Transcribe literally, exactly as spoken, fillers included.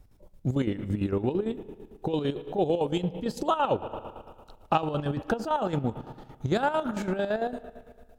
Ви вірували, коли кого він післав. А вони відказали йому: як же